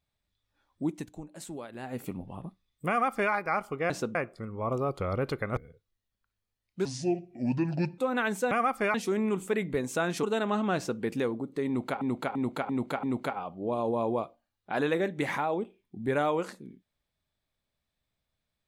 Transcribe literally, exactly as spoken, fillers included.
وانت تكون أسوأ لاعب في المباراة. ما ما في واحد عارفه قاعد في المباراة ذاته قريته كان بالضبط. وده اللي قلت انا عن سانشو ما في شو انه الفرق بين سانشو ده انا مهما ثبت له وقلت انه كعب انه كعب انه كعب انه كعب انه كعب و و و على الاقل بيحاول وبيراوغ